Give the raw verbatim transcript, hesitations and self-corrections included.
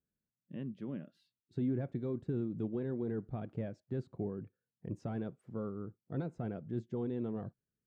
and join us. So you would have to go to the Winner Winner Podcast Discord and sign up for, or not sign up, just join in on our